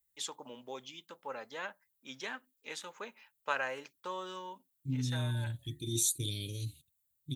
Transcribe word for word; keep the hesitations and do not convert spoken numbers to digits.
hizo como un bollito por allá y ya, eso fue para él todo esa, No, qué triste, la verdad.